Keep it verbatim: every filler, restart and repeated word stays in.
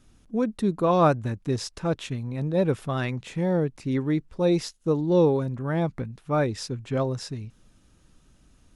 Would to God that this touching and edifying charity replaced the low and rampant vice of jealousy.